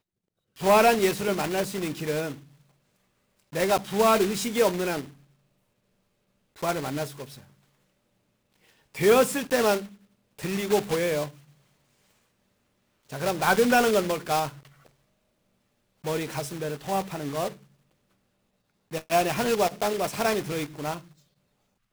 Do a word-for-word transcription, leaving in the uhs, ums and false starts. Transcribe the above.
부활한 예수를 만날 수 있는 길은 내가 부활 의식이 없는 한 부활을 만날 수가 없어요. 되었을 때만 들리고 보여요. 자, 그럼 나든다는 건 뭘까? 머리, 가슴, 배를 통합하는 것. 내 안에 하늘과 땅과 사람이 들어있구나.